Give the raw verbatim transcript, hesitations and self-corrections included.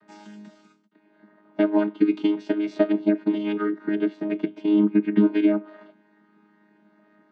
Everyone, Kitty King seventy-seven here from the Android Creative Syndicate team, here to do a video.